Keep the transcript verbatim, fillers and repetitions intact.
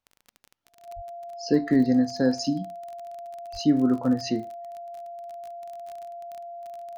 C'est que je ne sais si, si vous le connaissez.